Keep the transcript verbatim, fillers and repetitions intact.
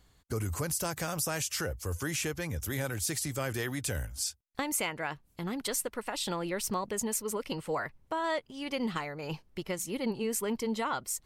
Go to quince.com slash trip for free shipping and three sixty-five day returns. I'm Sandra, and I'm just the professional your small business was looking for. But you didn't hire me because you didn't use LinkedIn Jobs.